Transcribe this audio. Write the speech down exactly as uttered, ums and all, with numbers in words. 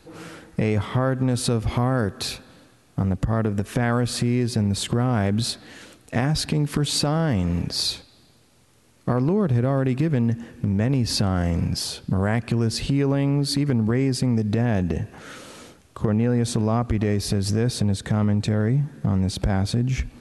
a hardness of heart on the part of the Pharisees and the scribes, asking for signs. Our Lord had already given many signs, miraculous healings, even raising the dead. Cornelius a Lapide says this in his commentary on this passage.